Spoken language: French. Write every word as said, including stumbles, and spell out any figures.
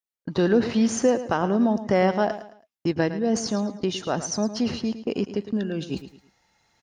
de l'Office parlementaire d'évaluation des choix scientifiques et technologiques.